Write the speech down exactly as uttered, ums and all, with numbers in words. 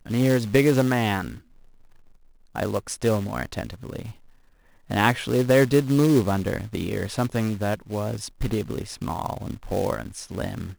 An ear as big as a man. I looked still more attentively, and actually there did move under the ear something that was pitiably small and poor and slim.